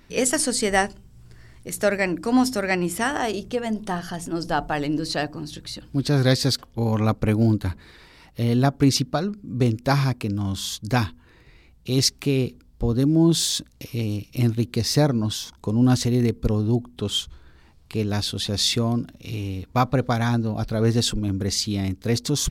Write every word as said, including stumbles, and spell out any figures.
Esa sociedad, está organ- ¿cómo está organizada y qué ventajas nos da para la industria de la construcción? Muchas gracias por la pregunta. Eh, la principal ventaja que nos da es que podemos eh, enriquecernos con una serie de productos que la asociación eh, va preparando a través de su membresía. Entre estos